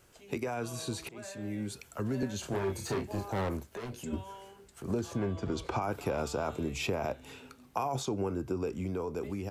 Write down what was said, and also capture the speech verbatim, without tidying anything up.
Hey guys, this is Casey Muse. I really just wanted to take this time to thank you for listening to this podcast, Avenue Chat. I also wanted to let you know that we have